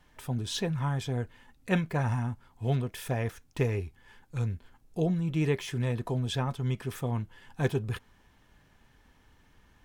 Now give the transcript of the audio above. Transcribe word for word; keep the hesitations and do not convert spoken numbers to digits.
van de Sennheiser M K H honderdvijf T, een omnidirectionele condensatormicrofoon uit het begin